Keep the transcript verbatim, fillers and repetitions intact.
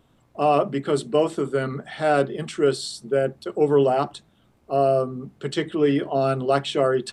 uh, because both of them had interests that overlapped, um, particularly on Lakshari